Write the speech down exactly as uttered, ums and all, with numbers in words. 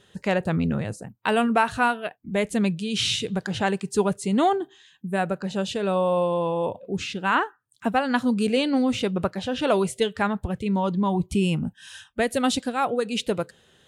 תקל את המינוי הזה. אלון בכר בעצם הגיש בקשה לקיצור הצינון, והבקשה שלו אושרה, אבל אנחנו גילינו שבבקשה שלו הוא הסתיר כמה פרטים מאוד מהותיים. בעצם מה שקרה, הוא הגיש את הבקשה.